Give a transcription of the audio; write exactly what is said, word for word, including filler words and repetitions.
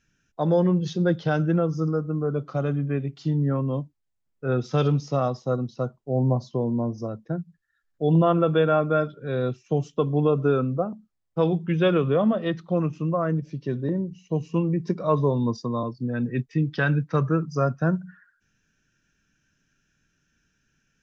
Ama onun dışında kendini hazırladığım böyle karabiberi, kimyonu, e, sarımsağı, sarımsak olmazsa olmaz zaten. Onlarla beraber e, sosta buladığında tavuk güzel oluyor ama et konusunda aynı fikirdeyim. Sosun bir tık az olması lazım. Yani etin kendi tadı zaten